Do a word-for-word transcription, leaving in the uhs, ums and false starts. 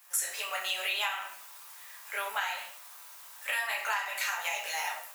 หนังสือพิมพ์วันนี้หรือยังรู้ไหมเรื่องนั้นกลายเป็นข่าวใหญ่ไปแล้ว